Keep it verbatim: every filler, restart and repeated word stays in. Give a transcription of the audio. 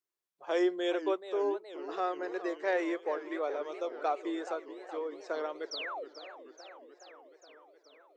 भाई मेरे को तो हाँ मैंने देखा है ये पॉडली वाला, मतलब काफी ये सब जो इंस्टाग्राम में